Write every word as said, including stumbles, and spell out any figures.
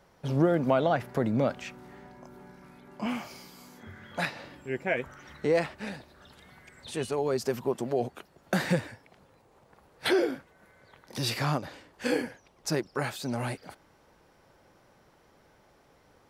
It's ruined my life, pretty much. You okay? Yeah. It's just always difficult to walk. Because you can't take breaths in the right